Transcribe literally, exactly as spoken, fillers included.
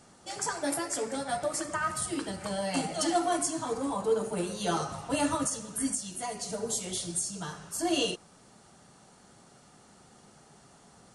今天唱的三首歌呢，都是搭剧的歌，哎，真的唤起好多好多的回忆哦。我也好奇你自己在求学时期嘛，所以。